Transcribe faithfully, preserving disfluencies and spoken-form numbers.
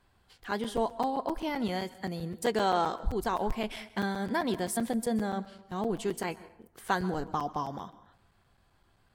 他就说哦 OK 啊，你的你这个护照 OK， 嗯、呃，那你的身份证呢？然后我就在翻我的包包嘛，